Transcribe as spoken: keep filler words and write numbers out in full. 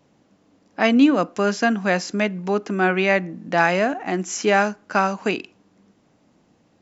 I knew a person who has met both Maria Dyer and Sia Kah Hui